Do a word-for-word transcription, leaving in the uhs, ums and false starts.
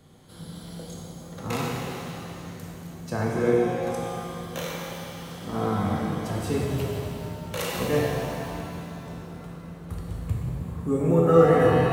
Đó. Trái dưới, à, trái trên. Ok. Hướng motor này.